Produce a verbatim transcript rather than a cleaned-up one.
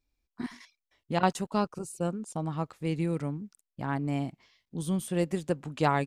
Ya çok haklısın. Sana hak veriyorum. Yani uzun süredir de bu